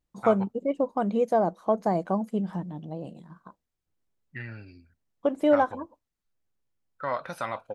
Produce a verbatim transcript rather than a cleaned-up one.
คนไม่ใช่ทุกคนที่จะแบบเข้าใจกล้องฟิล์มขนาดนั้นอะไรอย่างเงี้ยค่ะอืมคุณฟิครับผม ลล่ะคะก็ถ้าสำหรับผม